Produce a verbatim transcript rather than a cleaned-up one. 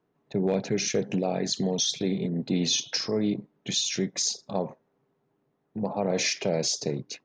The watershed lies mostly in these three districts of Maharashtra state.